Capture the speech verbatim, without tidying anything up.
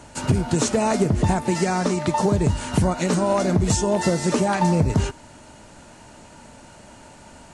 Beat the stallion, half of y'all need to quit it. Frontin' hard and be soft as a cotton in it.